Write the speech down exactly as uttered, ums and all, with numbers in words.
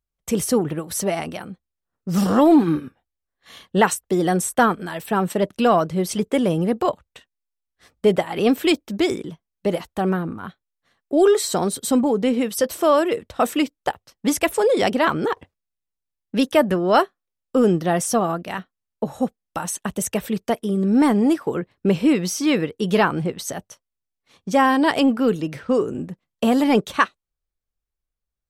till Solrosvägen. Vroom! Lastbilen stannar framför ett gladhus lite längre bort. Det där är en flyttbil, berättar mamma. Olssons som bodde i huset förut har flyttat. Vi ska få nya grannar. Vilka då? Undrar Saga och hoppas att det ska flytta in människor med husdjur i grannhuset. Gärna en gullig hund eller en katt.